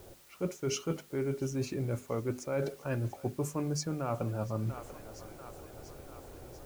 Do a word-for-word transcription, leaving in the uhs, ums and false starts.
Schritt für Schritt bildete sich in der Folgezeit eine Gruppe von Missionaren heran.